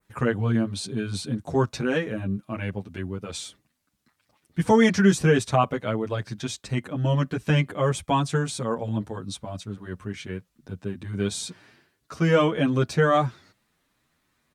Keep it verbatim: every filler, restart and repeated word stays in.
Craig Williams is in court today and unable to be with us. Before we introduce today's topic, I would like to just take a moment to thank our sponsors, our all-important sponsors. We appreciate that they do this. Clio and Litera,